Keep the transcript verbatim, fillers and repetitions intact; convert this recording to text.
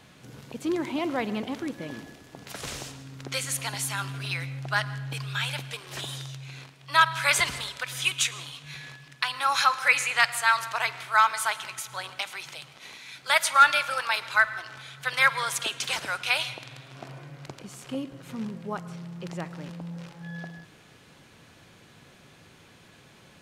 It's in your handwriting and everything. This is gonna sound weird, but it might have been me. Not present me, but future me. I know how crazy that sounds, but I promise I can explain everything. Let's rendezvous in my apartment. From there we'll escape together, okay? Escape from what, exactly?